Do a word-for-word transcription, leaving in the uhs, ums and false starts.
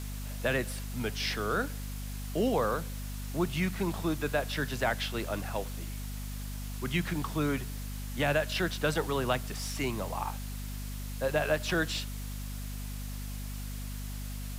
that it's mature? Or would you conclude that that church is actually unhealthy? Would you conclude, yeah, that church doesn't really like to sing a lot. That, that, that church